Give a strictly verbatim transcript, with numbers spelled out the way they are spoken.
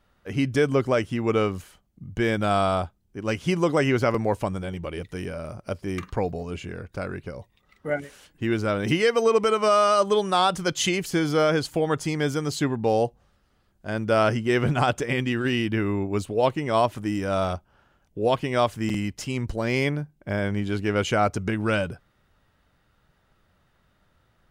He did look like he would have been uh, like he looked like he was having more fun than anybody at the uh, at the Pro Bowl this year. Tyreek Hill. Right. He was having. He gave a little bit of a, a little nod to the Chiefs. His uh, his former team is in the Super Bowl, and uh, he gave a nod to Andy Reid, who was walking off the uh, walking off the team plane, and he just gave a shout out to Big Red.